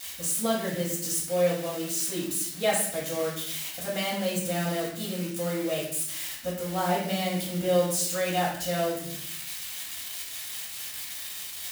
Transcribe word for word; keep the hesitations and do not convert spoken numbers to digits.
The sluggard is despoiled while he sleeps. Yes, by George, if a man lays down, they'll eat him before he wakes. But the live man can build straight up till